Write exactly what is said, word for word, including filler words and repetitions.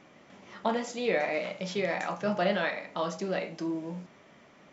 honestly right actually right 我不要 but then right I will still like do